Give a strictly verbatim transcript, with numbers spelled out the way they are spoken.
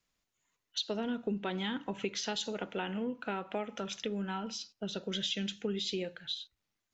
Es poden acompanyar o fixar sobre plànol que aporta als tribunals les acusacions policíaques.